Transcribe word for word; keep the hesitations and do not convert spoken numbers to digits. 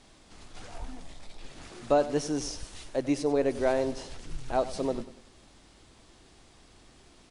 But this is a decent way to grind out some of the